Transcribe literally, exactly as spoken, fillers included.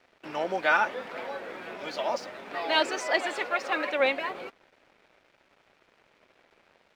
normal guy. It was awesome. Now, is this is this your first time at the Rain Band?